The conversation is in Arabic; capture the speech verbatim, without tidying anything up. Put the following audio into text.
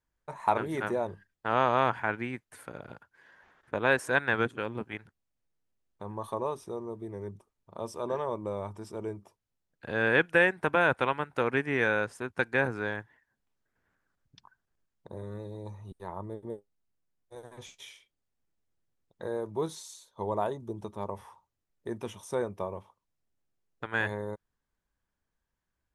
حريت فاهم. يعني. اه اه حريت ف... فلا اسألني يا باشا، يلا بينا. اما خلاص يلا بينا نبدأ. اسأل انا ولا هتسأل انت؟ آه ابدأ انت بقى طالما انت اوريدي اسئلتك جاهزة يعني. آه يا عم ماشي. آه بص، هو لعيب انت تعرفه، انت شخصيا تعرفه. تمام. آه